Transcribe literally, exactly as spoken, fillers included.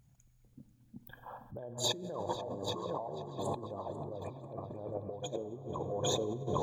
Mancino always designed that he had a more